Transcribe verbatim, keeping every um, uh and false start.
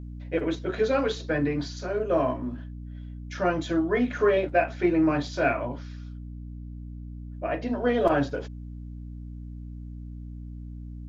It was because I was spending so long trying to recreate that feeling myself, but I didn't realize that